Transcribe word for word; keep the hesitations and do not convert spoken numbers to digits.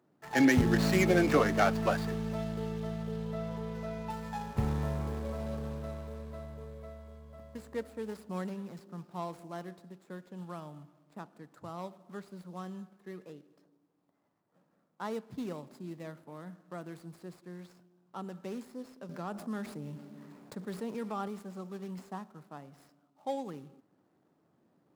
and may you receive and enjoy God's blessings. The scripture this morning is from Paul's letter to the church in Rome, chapter twelve, verses one through eight. I appeal to you, therefore, brothers and sisters, on the basis of God's mercy, to present your bodies as a living sacrifice, holy,